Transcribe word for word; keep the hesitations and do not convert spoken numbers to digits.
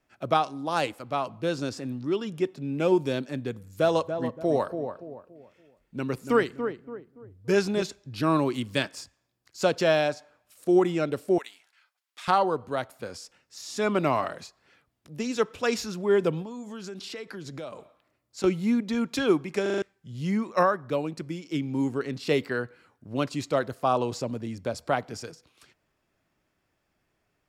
about life, about business, and really get to know them and develop, develop rapport. rapport. Number three, Number three, three, three, business journal events, such as forty under forty, power breakfasts, seminars. These are places where the movers and shakers go. So you do too, because you are going to be a mover and shaker once you start to follow some of these best practices.